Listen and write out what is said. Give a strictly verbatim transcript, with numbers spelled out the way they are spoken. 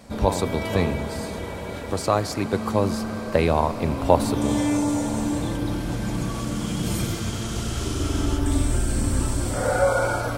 Possible things, precisely because they are impossible.